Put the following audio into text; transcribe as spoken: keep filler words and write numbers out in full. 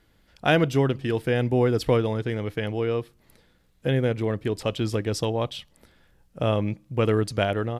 I am a Jordan Peele fanboy. That's probably the only thing I'm a fanboy of. Anything that Jordan Peele touches, I guess I'll watch, um, whether it's bad or not.